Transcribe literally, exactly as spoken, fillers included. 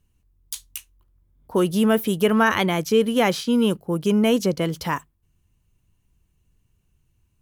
Kogi mafi girma a Najeriya shi ne kogin Niger Delta.